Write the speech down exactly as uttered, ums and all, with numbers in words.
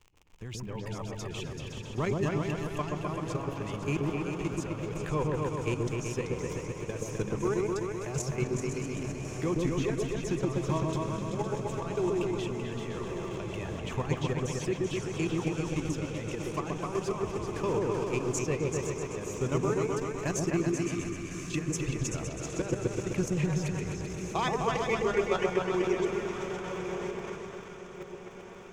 There's no competition. Right now, five dollars off the eight eight eight code eight eight six. That's the number eight, S eight eight. Go to jets pizza dot com to learn more and find a location near you. Again, try Jet's signature eight eight eight pizza and get five dollars off with code eight eight six. That's the number eight, S eight eight. Jet's Pizza. Better because it has to be. I like it very much.